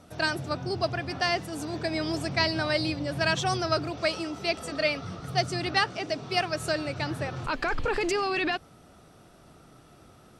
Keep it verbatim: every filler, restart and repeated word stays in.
Пространство клуба пропитается звуками музыкального ливня, зараженного группой Infected Rain. Кстати, у ребят это первый сольный концерт. А как проходило у ребят?